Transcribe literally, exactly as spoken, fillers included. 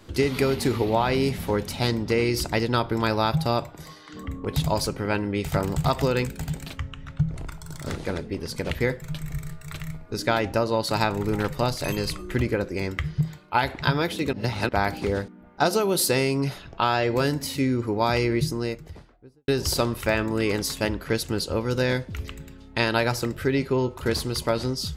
Did go to Hawaii for ten days. I did not bring my laptop, which also prevented me from uploading. I'm gonna beat this kid up here. This guy does also have a Lunar Plus and is pretty good at the game. I, I'm actually gonna head back here. As I was saying, I went to Hawaii recently, visited some family and spent Christmas over there, and I got some pretty cool Christmas presents.